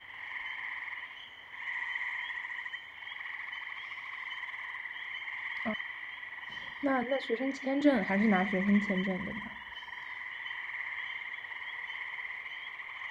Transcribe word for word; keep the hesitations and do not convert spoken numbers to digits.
哦，那那学生签证还是拿学生签证的吗？